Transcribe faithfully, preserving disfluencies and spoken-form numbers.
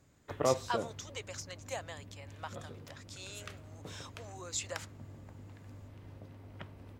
Français. Avant tout des personnalités américaines, Martin Luther King ou, ou euh, Sud-Afrique.